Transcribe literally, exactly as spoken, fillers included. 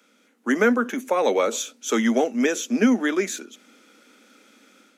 Remember to follow us so you won't miss new releases.